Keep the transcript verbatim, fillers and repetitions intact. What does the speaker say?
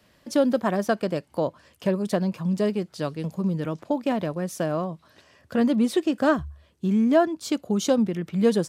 지원도 바랄 수 없게 됐고 결국 저는 경제적인 고민으로 포기하려고 했어요. 그런데 미숙이가 일 년치 고시원비를 빌려줬어요.